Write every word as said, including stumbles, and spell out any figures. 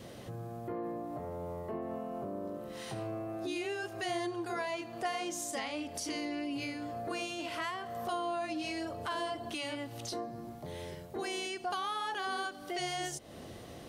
You've been great, they say to you. We have for you a gift. We bought a visit.